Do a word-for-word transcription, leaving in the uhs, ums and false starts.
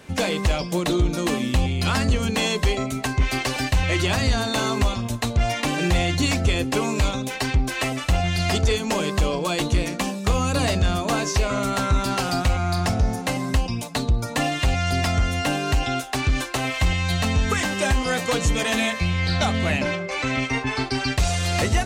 kaita podo noi anyu nebe ejaya lama nejike tunga ite moeto waike kora ina washa Quick Time Records merene takwen